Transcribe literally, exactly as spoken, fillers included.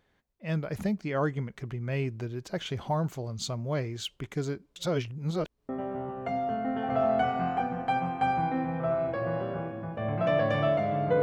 And I think the argument could be made that it's actually harmful in some ways because it says